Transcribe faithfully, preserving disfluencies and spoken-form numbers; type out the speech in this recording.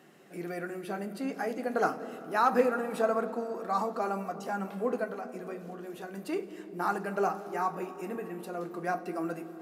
ఇరవై రెండు నిమిషాల నుంచి ఐదు గంటల యాభై రెండు నిమిషాల వరకు, రాహుకాలం మధ్యాహ్నం మూడు గంటల ఇరవై మూడు నిమిషాల నుంచి నాలుగు గంటల యాభై ఎనిమిది నిమిషాల వరకు వ్యాప్తిగా ఉన్నది.